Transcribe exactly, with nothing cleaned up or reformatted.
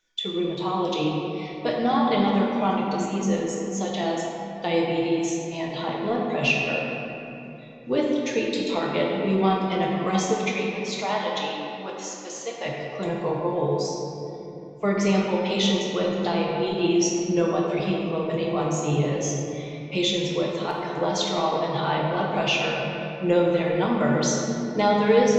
to rheumatology, but not in other chronic diseases such as diabetes and high blood pressure. With Treat to Target, we want an aggressive treatment strategy with specific clinical goals. For example, patients with diabetes know what their hemoglobin A one C is. Patients with high cholesterol and high blood pressure know their numbers. Now, there is